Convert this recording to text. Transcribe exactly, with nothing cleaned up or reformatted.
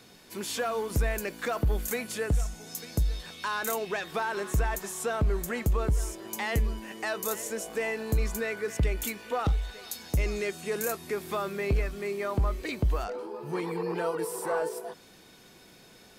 Some shows and a couple features. I don't rap violence, I just summon reapers. And ever since then, these niggas can't keep up. And if you're looking for me, hit me on my beeper. When you notice us